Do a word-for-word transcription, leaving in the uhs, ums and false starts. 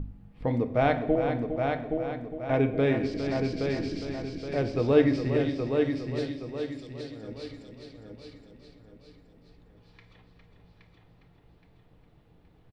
From the backbone, the backbone, added base, added base, as the legacy, as the legacy, as the legacy.